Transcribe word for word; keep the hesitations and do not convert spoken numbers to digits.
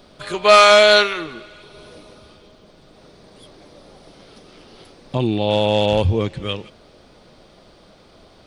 أكبر الله أكبر